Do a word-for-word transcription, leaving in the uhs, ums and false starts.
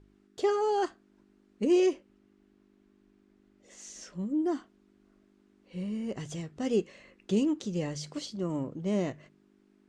キャー、えー、そんな。へえ、あ、じゃあやっぱり元気で足腰のね、